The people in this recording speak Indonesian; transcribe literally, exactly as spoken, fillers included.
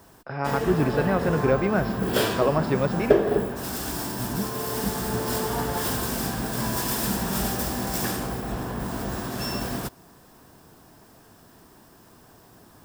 Ah, aku jurusannya oceanografi, Mas. Kalau Mas Joma sendiri?